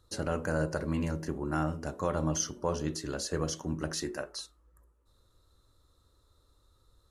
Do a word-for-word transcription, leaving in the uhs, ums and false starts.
serà el que determini el tribunal d'acord amb els supòsits i les seves complexitats.